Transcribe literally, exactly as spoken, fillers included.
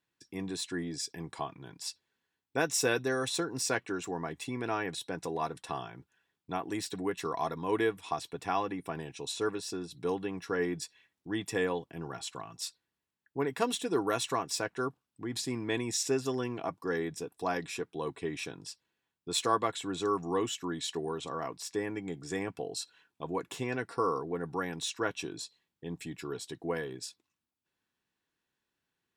industries, and continents. That said, there are certain sectors where my team and I have spent a lot of time, not least of which are automotive, hospitality, financial services, building trades, retail, and restaurants. When it comes to the restaurant sector, we've seen many sizzling upgrades at flagship locations. The Starbucks Reserve Roastery stores are outstanding examples of what can occur when a brand stretches in futuristic ways.